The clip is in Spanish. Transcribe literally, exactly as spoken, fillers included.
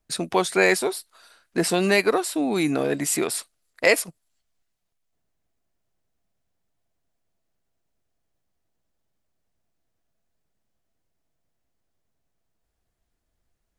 Es un postre de esos, de esos negros, uy, no, delicioso. Eso.